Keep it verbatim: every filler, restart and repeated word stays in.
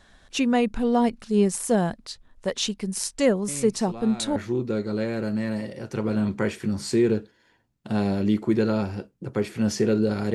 She may politely assert that she can still sit up and talk. Ajuda a galera, né, a trabalhar na parte financeira, ali cuida da, da parte financeira da área